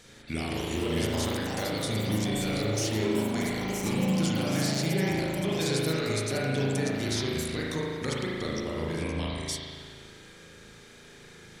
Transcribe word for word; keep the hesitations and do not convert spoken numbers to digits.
La violencia se incluye a Rusia y Europa. Muchas ciudades y Siberia, donde se están registrando desviaciones récord respecto a los valores normales.